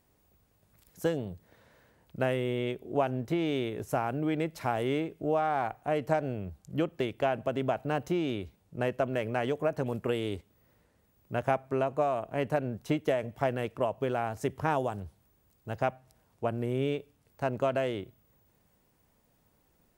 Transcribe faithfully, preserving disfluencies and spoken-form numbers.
ซึ่งในวันที่ศาลวินิจฉัยว่าให้ท่านยุติการปฏิบัติหน้าที่ในตำแหน่งนายกรัฐมนตรีนะครับแล้วก็ให้ท่านชี้แจงภายในกรอบเวลาสิบห้าวันนะครับวันนี้ท่านก็ได้